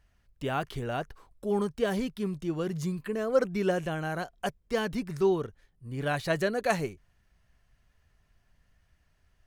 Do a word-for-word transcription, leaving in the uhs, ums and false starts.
त्या खेळात कोणत्याही किंमतीवर जिंकण्यावर दिला जाणारा अत्याधिक जोर निराशाजनक आहे.